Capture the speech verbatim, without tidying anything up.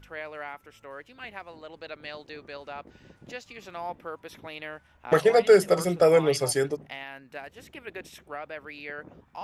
trailer after storage. You might have a little bit of mildew build up. Just use an all-purpose cleaner. Uh, Imagínate estar sentado en los asientos. And uh, just give it a good scrub every year.